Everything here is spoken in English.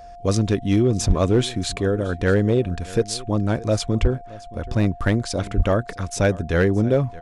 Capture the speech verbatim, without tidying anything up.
Wasn't it you and some others who scared our dairymaid into fits one night last winter by playing pranks after dark outside the dairy window?